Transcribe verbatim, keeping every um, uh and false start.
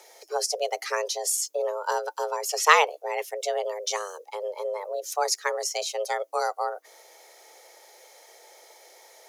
supposed to be the conscious, you know, of, of our society, right? If we're doing our job, and, and that we force conversations or, or, or